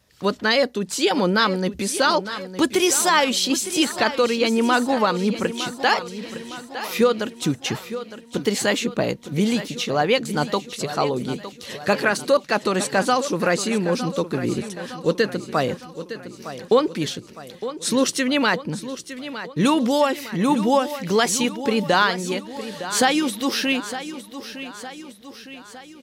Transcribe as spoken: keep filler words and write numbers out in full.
Вот на эту тему нам эту написал тему нам потрясающий написал, стих, который я не могу вам не прочитать, Федор Тютчев. Потрясающий поэт, великий человек, знаток психологии. Как раз тот, который сказал, что в Россию можно только верить. Вот этот поэт. Он пишет, слушайте внимательно. Любовь, любовь, гласит предание, союз души.